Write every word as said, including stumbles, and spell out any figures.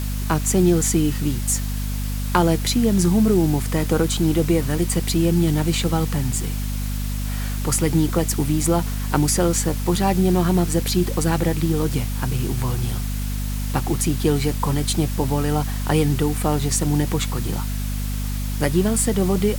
a cenil si jich víc. Ale příjem z humrů mu v této roční době velice příjemně navyšoval penzi. Poslední klec uvízla a musel se pořádně nohama vzepřít o zábradlí lodě, aby ji uvolnil. Pak ucítil, že konečně povolila a jen doufal, že se mu nepoškodila. Zadíval se do vody